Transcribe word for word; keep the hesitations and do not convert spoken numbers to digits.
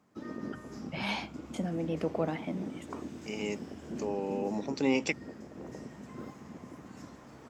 えー、ちなみにどこら辺ですか？えーっと、もう本当に結